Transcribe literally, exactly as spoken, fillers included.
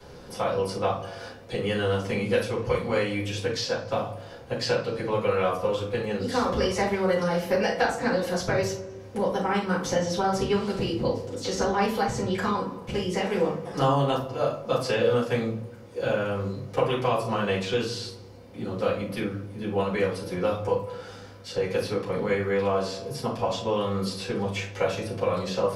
title to that opinion, and I think you get to a point where you just accept that, accept that people are going to have those opinions. You can't please everyone in life, and that, that's kind of, I suppose, what the mind map says as well to younger people. It's just a life lesson, you can't please everyone. No, and that, that, that's it, and I think um, probably part of my nature is, you know, that you do, you do want to be able to do that, but say you get to a point where you realise it's not possible and there's too much pressure to put on yourself.